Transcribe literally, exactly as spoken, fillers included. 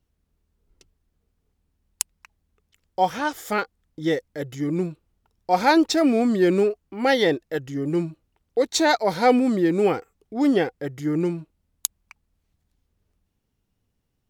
Ɔha fa yɛ aduonum. Ɔha nkyɛmu mmienu ma yɛn aduonum. Wokyɛ ɔha mu mmienu a, wonya aduonum.